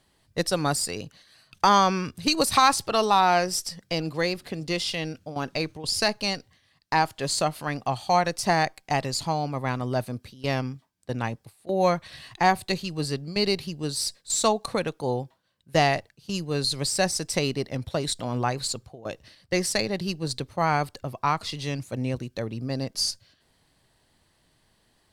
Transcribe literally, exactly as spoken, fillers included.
It's a must-see. Um, he was hospitalized in grave condition on April second after suffering a heart attack at his home around eleven p.m. the night before. After he was admitted, he was so critical that he was resuscitated and placed on life support. They say that he was deprived of oxygen for nearly thirty minutes.